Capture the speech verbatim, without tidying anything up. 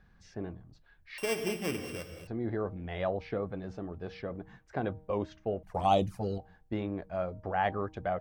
Synonyms. Chauvinism. Some of you hear of male chauvinism or this chauvinism. It's kind of boastful, prideful, being a braggart about